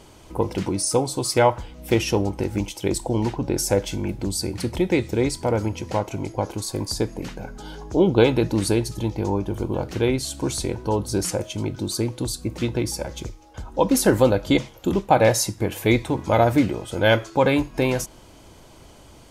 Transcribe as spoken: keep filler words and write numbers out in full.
Contribuição social fechou um T vinte e três com lucro de sete mil duzentos e trinta e três para vinte e quatro mil quatrocentos e setenta, um ganho de duzentos e trinta e oito vírgula três por cento ou dezessete mil duzentos e trinta e sete. Observando aqui, tudo parece perfeito, maravilhoso, né? Porém, tem as